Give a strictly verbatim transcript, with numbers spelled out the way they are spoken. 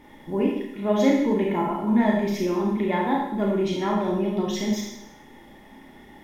vuit, Rosset publicava una edició ampliada de l'original del mil nou-cents